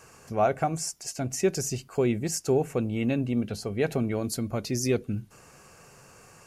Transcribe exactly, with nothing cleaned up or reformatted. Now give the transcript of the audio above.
Wahlkampfs distanzierte sich Koivisto von jenen, die mit der Sowjetunion sympathisierten.